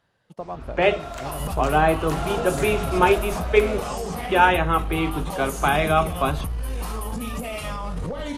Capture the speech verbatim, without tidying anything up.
पेट और आए तो be the beast mighty spins क्या यहाँ पे कुछ कर पाएगा फर्स्ट